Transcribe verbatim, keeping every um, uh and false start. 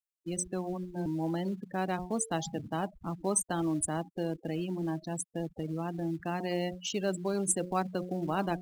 Este un moment care a fost așteptat, a fost anunțat. Trăim în această perioadă în care și războiul se poartă cumva, dacă